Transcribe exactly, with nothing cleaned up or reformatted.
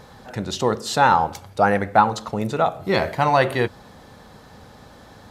can distort the sound. Dynamic balance cleans it up. Yeah, kind of like if